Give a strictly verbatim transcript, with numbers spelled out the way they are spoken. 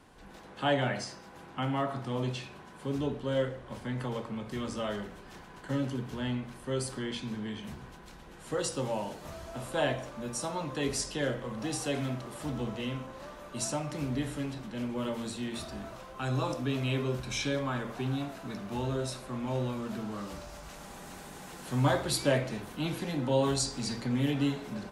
Hi guys, I'm Marko Tolic, football player of N K Lokomotiva Zagreb, currently playing First Croatian Division. First of all, a fact that someone takes care of this segment of football game is something different than what I was used to. I loved being able to share my opinion with ballers from all over the world. From my perspective, Infinite Ballers is a community that